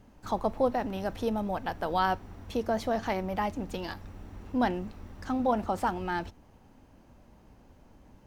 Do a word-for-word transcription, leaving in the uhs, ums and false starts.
เขาก็พูดแบบนี้กับพี่มาหมดอะแต่ว่าพี่ก็ช่วยใครไม่ได้จริงๆอะเหมือนข้างบนเขาสั่งมา